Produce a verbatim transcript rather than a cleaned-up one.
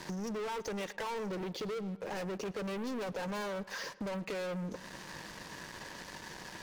dit doivent tenir compte de l'équilibre avec l'économie notamment. Donc, euh,